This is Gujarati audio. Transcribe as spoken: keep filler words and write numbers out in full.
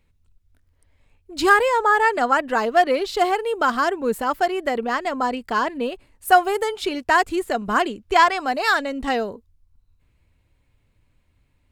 જ્યારે અમારા નવા ડ્રાઈવરે શહેરની બહાર મુસાફરી દરમિયાન અમારી કારને સંવેદનશીલતાથી સંભાળી ત્યારે મને આનંદ થયો.